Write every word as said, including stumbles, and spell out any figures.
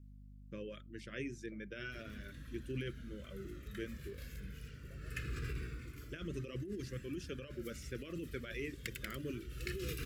فهو مش عايز ان ده يطول ابنه او بنته. لا ما تضربوش، ما تقولوش يضربوا، بس برضه بتبقى ايه التعامل